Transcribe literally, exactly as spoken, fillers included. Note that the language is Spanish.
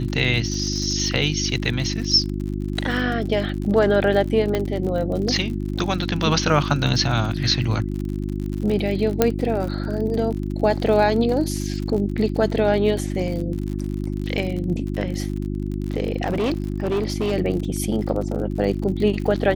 aproximadamente seis, siete meses. Ah, ya. Bueno, relativamente nuevo, ¿no? Sí. ¿Tú cuánto tiempo vas trabajando en esa, ese lugar? Mira, yo voy trabajando cuatro años. Cumplí cuatro años en, en este, abril. Abril, sí, el veinticinco más o menos. Por ahí cumplí cuatro